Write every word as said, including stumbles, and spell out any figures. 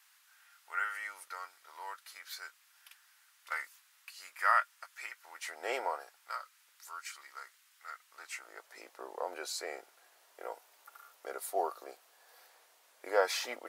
Whatever you've done, the Lord keeps it. Like, he got a paper with your name on it. Not virtually, like, not literally a paper. I'm just saying, you know, metaphorically. You got a sheet with